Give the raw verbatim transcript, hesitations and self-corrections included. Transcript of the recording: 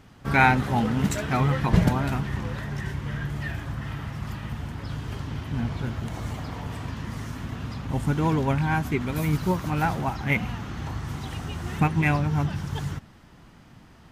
การของแถวเขาค้อนะครับโอคาโดโลละห้าสิบแล้วก็มีพวกมะละวะฟักแมวนะครับ